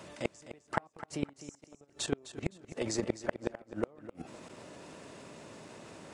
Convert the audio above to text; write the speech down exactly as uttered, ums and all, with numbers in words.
exhibit properties to exhibit the learning.